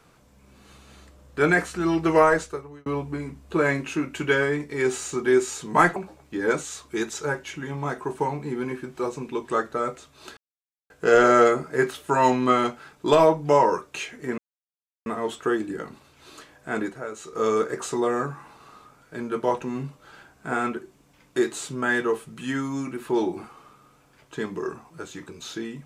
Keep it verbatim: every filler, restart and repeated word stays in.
The next little device that we will be playing through today is this microphone. Yes, it's actually a microphone, even if it doesn't look like that. Uh, it's from uh, Loudbark in Australia, and it has a X L R in the bottom, and it's made of beautiful timber, as you can see.